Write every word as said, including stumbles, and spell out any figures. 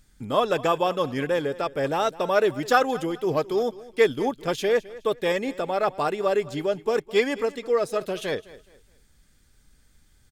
ન લગાવવાનો નિર્ણય લેતા પહેલા તમારે વિચારવું જોઈતું હતું કે લૂંટ થશે તો તેની તમારા પારિવારિક જીવન પર કેવી પ્રતિકૂળ અસર થશે.